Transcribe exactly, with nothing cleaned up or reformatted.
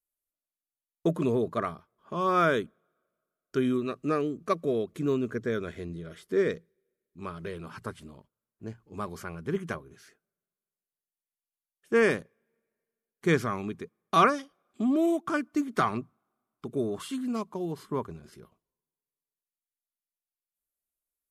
奥の方から、はーい、というな、なんかこう、気の抜けたような返事がして、まあ、例の二十歳のね、お孫さんが出てきたわけですよ。で、K さんを見て、あれ？もう帰ってきたん？とこう、不思議な顔をするわけなんですよ。